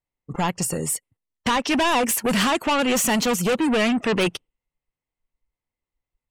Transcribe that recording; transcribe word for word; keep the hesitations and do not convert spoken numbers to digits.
practices. Pack your bags with high-quality essentials you'll be wearing for vacation.